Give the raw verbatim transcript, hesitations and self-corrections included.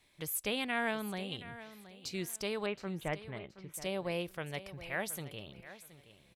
to stay in our own lane, to stay away from judgment, to stay away from the comparison game.